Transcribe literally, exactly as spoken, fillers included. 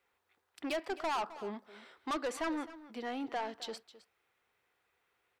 Iată că acum mă găseam dinaintea acest